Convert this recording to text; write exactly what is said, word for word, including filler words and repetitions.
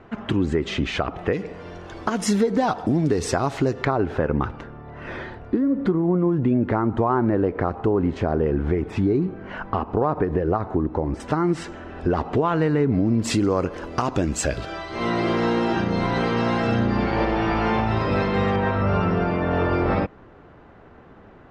patruzeci și șapte ați vedea unde se află Cal Fermat. Într-unul din cantoanele catolice ale Elveției, aproape de lacul Constanț, la poalele munților Appenzell.